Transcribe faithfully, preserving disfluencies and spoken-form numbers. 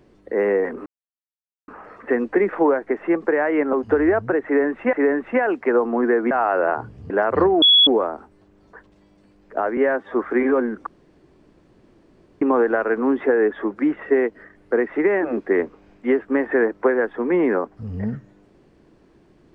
eh, centrífugas que siempre hay en la autoridad presidencial, presidencial quedó muy debilitada. La Rúa había sufrido el de la renuncia de su vicepresidente diez meses después de asumido. Uh-huh.